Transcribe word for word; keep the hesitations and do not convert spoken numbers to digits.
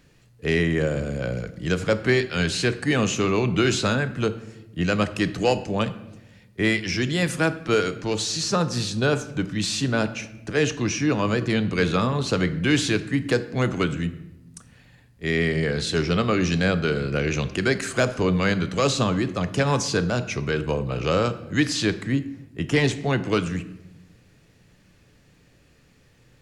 Et euh, il a frappé un circuit en solo, deux simples. Il a marqué trois points. Et Julien frappe pour six cent dix-neuf depuis six matchs, treize coups sûrs en vingt et une présences, avec deux circuits, quatre points produits. Et ce jeune homme originaire de la région de Québec frappe pour une moyenne de trois cent huit en quarante-sept matchs au baseball majeur, huit circuits et quinze points produits.